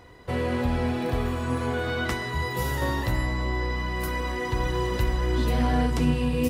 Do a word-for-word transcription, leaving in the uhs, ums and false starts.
Yeah, the